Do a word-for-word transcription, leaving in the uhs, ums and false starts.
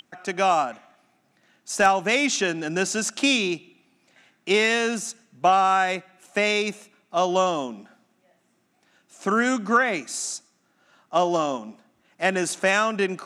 back to God. Salvation, and this is key, is by faith alone, through grace alone, and is found in